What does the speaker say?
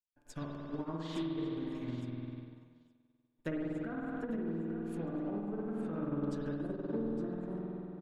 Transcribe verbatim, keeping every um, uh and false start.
talk while she was with him. They discussed the news, phoned over the phone to the local dental